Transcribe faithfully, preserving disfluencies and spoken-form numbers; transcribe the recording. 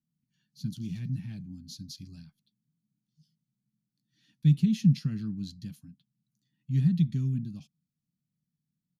since we hadn't had one since he left. Vacation Treasure was different. You had to go into the